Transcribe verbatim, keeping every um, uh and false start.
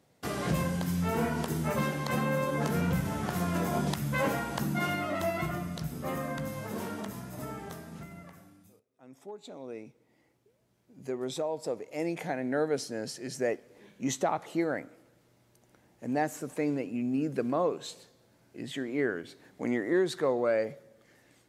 Unfortunately, the result of any kind of nervousness is that you stop hearing. And that's the thing that you need the most, is your ears. When your ears go away,